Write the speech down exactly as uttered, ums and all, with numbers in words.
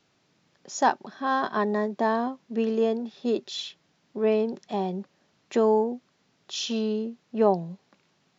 Subhas Anandan William H Read and Chow Chee Yong